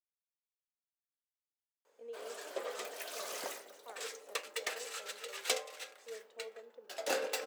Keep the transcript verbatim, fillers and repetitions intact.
In the ancient parts of the Desert Rain, who had told them to move.